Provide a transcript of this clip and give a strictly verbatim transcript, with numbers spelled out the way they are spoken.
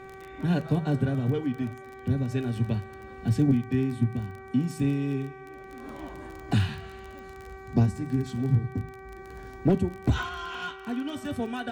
Now I come as driver, where we did? Driver say na Zuba. I say we did Zuba. He say, ah, but still get some hope. Moto, ah, and you know say for mother.